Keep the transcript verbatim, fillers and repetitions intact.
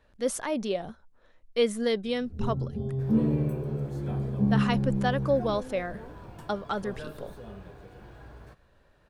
This idea is Libyen public, the hypothetical welfare of other people.